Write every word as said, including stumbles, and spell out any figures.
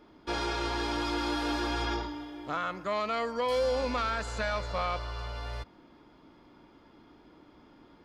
I'm gonna roll myself up